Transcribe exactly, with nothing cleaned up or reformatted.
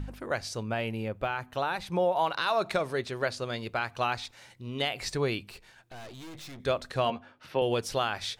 And for WrestleMania Backlash, more on our coverage of WrestleMania Backlash next week. Uh, YouTube.com forward slash